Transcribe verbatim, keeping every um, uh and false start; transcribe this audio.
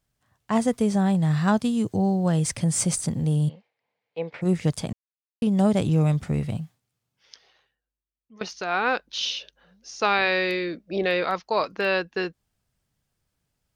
As a designer, how do you always consistently improve your technique? How do you know that you're improving? Research. So, you know, I've got the the